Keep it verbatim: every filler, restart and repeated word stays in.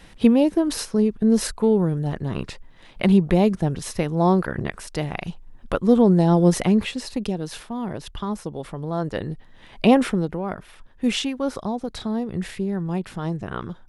He made them sleep in the schoolroom that night, and he begged them to stay longer next day. But little Nell was anxious to get as far as possible from London, and from the dwarf, who she was all the time in fear might find them.